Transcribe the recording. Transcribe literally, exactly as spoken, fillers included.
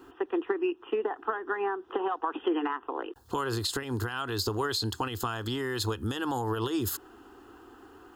to contribute to that program to help our student athletes. Florida's extreme drought is the worst in twenty-five years with minimal relief.